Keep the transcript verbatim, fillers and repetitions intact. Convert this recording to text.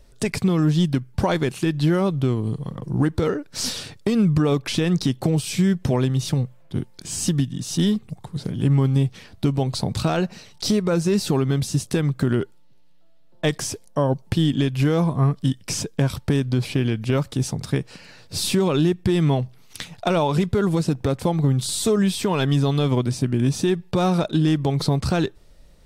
technologie de Private Ledger de Ripple, une blockchain qui est conçue pour l'émission de C B D C, donc vous avez les monnaies de banque centrale, qui est basée sur le même système que le X R P Ledger, hein, X R P de chez Ledger, qui est centré sur les paiements. Alors, Ripple voit cette plateforme comme une solution à la mise en œuvre des C B D C par les banques centrales